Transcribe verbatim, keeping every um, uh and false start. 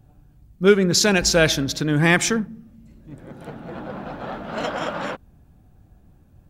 Moving the Senate sessions to New Hampshire.